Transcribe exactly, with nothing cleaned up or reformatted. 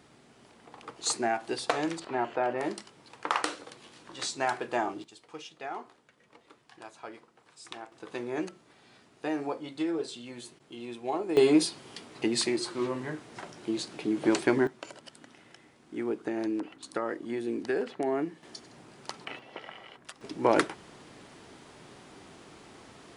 snap this in, snap that in. Just snap it down. You just push it down. That's how you snap the thing in. Then what you do is you use you use one of these. Can you see it screw them here? Can you, can you feel film here? You would then start using this one, but